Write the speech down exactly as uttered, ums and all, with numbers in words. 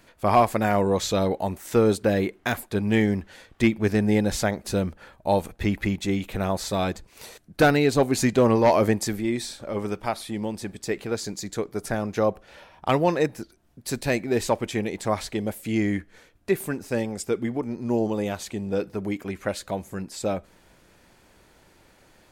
for half an hour or so on Thursday afternoon, deep within the inner sanctum of P P G Canalside. Danny has obviously done a lot of interviews over the past few months, in particular since he took the town job. I wanted to take this opportunity to ask him a few different things that we wouldn't normally ask in the, the weekly press conference. So